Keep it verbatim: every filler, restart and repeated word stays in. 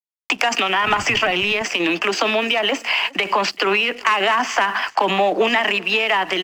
no nada más israelíes, sino incluso mundiales, de construir a Gaza como una riviera del